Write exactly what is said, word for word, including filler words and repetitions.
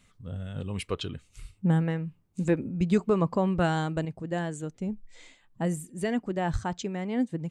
לא משפט שלי. מהמם. ובדיוק במקום בנקודה הזאת. אז זה נקודה אחת שהיא מעניינת,